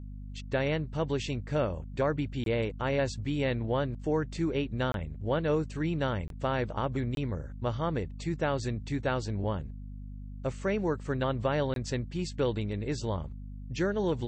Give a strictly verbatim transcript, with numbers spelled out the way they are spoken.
Diane Publishing Co., Derby P A, I S B N one four two eight nine one zero three nine five. Abu Nimer, Muhammad two thousand to two thousand one. A Framework for Nonviolence and Peacebuilding in Islam. Journal of